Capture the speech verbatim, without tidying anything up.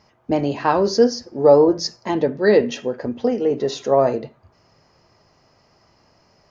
Many houses, roads and a bridge were completely destroyed.